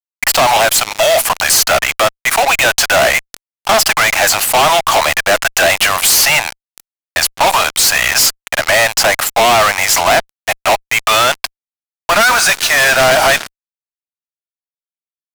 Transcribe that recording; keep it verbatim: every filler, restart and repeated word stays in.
Next time we'll have some more from this study, but before we go today, Pastor Greg has a final comment about the danger of sin. As Proverbs says, can a man take fire in his lap and not be burned? When I was a kid, I, I